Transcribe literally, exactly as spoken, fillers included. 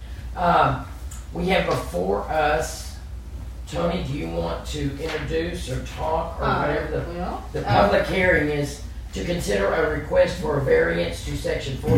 Uh, we have before us, Tony, do you want to introduce or talk or uh, whatever the, well, the public uh, hearing is to consider a request for a variance to section four